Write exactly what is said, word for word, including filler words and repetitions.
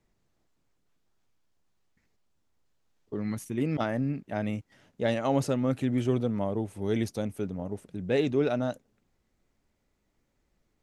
والممثلين مع ان يعني يعني اه مثلا مايكل بي جوردن معروف وهيلي ستاينفيلد معروف، الباقي دول انا